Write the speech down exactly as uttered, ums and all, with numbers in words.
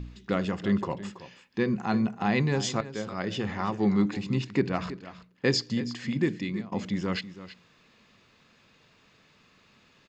gleich auf den Kopf. Denn an eines hat der reiche Herr womöglich nicht gedacht. Es gibt viele Dinge auf dieser